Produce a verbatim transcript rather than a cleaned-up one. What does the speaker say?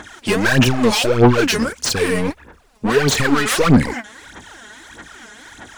You imagine the whole regiment saying, "Where's Henry Fleming?"